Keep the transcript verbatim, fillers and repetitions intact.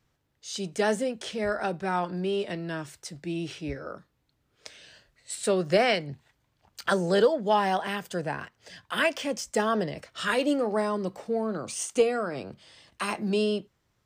She doesn't care about me enough to be here. So then, a little while after that, I catch Dominic hiding around the corner, staring at me